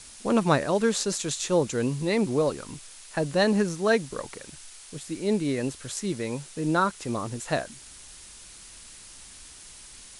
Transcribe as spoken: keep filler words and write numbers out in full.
One of my elder sister's children, named William, had then his leg broken, which the Indians perceiving, they knocked him on his head.